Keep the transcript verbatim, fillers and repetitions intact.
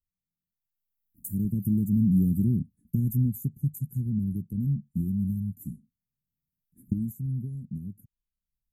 자료가 들려주는 이야기를 빠짐없이 포착하고 말겠다는 예민한 귀, 의심과 날카